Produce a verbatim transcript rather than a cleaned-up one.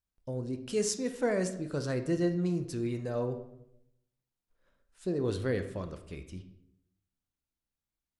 Only kiss me first because I didn't mean to, you know. Philly was very fond of Katie.